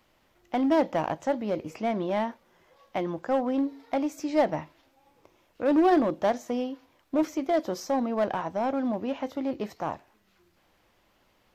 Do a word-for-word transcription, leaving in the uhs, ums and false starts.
المادة التربية الإسلامية، المكون الاستجابة. عنوان الدرس: مفسدات الصوم والأعذار المبيحة للإفطار.